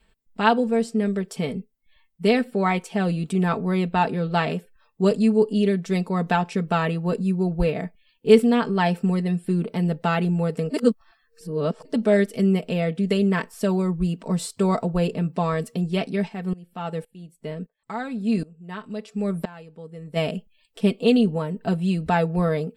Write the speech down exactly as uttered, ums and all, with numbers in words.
Bible verse number ten. Therefore, I tell you, do not worry about your life, what you will eat or drink, or about your body, what you will wear. Is not life more than food, and the body more than clothes? The birds in the air, do they not sow or reap or store away in barns, and yet your heavenly Father feeds them? Are you not much more valuable than they? Can any one of you, by worrying,